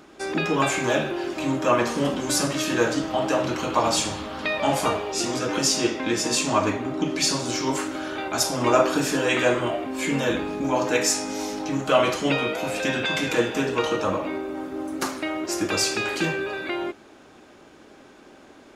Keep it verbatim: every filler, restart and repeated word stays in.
ou pour un funnel qui vous permettront de vous simplifier la vie en termes de préparation. Enfin, si vous appréciez les sessions avec beaucoup de puissance de chauffe, à ce moment-là, préférez également funnel ou vortex qui vous permettront de profiter de toutes les qualités de votre tabac. C'était pas si compliqué.